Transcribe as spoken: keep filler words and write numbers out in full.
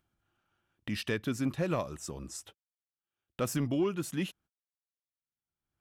Die Städte sind heller als sonst. Das Symbol des Lichts